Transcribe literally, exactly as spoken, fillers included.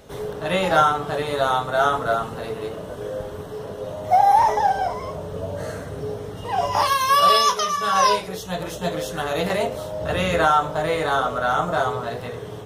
Hare Ram Hare Ram Ram Ram Hare Hare. Hare Krishna Hare Krishna Krishna Krishna Hare Hare, Hare Ram Hare Ram Ram Ram Hare Hare.